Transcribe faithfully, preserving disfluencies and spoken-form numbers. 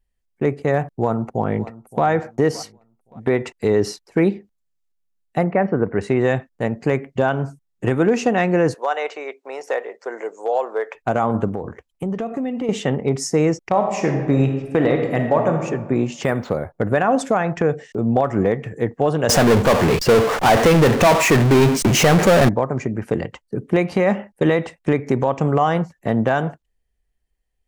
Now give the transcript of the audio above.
Click here, one point five. This bit is three. And cancel the procedure. Then click done. Revolution angle is one eighty. It means that it will revolve it around the bolt. In the documentation, it says top should be fillet and bottom should be chamfer. But when I was trying to model it, it wasn't assembling properly. So I think the top should be chamfer and bottom should be fillet. So click here, fillet, click the bottom line and done.